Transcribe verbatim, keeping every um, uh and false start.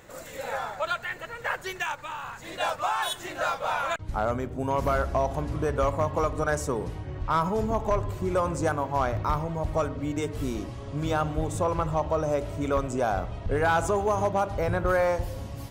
আৰু আমি পুনৰবাৰ অসম টুডে দৰ্শকসকলক জনাইছো আহোমসকল খিলঞ্জীয়া নহয় আহোমসকল বিদেশী মিয়া মুছলমানসকলহে খিলঞ্জীয়া ৰাজহুৱা সভাত এনেদৰে